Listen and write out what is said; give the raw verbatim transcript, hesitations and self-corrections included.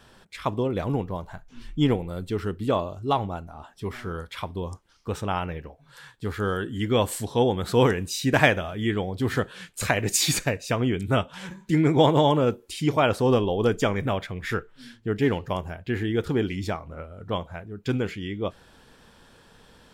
差不多两种状态，一种呢就是比较浪漫的啊，就是差不多哥斯拉那种，就是一个符合我们所有人期待的一种，就是踩着七彩祥云的叮叮咣当的踢坏了所有的楼的降临到城市，就是这种状态，这是一个特别理想的状态，就真的是一个